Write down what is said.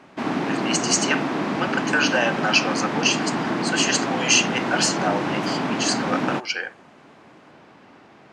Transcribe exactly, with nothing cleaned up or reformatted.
Вместе с тем, мы подтверждаем нашу озабоченность существующими арсеналами химического оружия.